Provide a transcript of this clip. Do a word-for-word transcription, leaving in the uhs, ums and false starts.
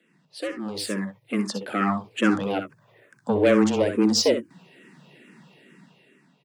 "Certainly, sir," answered Karl, jumping up. "Well, where would you like me to sit?"